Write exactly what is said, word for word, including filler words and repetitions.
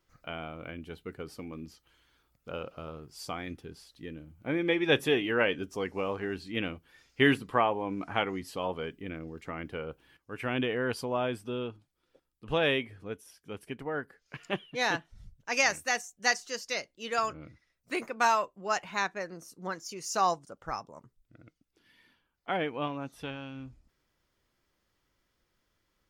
uh, and just because someone's a, a scientist, you know, I mean, maybe that's it. You're right. It's like, well, here's, you know, here's the problem. How do we solve it? You know, we're trying to we're trying to aerosolize the the plague. Let's let's get to work. Yeah, I guess that's that's just it. You don't yeah. think about what happens once you solve the problem. All right. Well, that's uh,